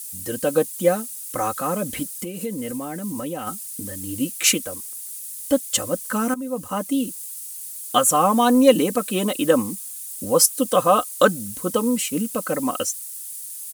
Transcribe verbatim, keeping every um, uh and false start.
द्रुतगत्या प्राकारभित्तेः निर्माणं मया न निरीक्षितम्, तत् चमत्कारमिव भाति। असामान्यलेपकेन इदं वस्तुतः अद्भुतं शिल्पकर्म अस्ति।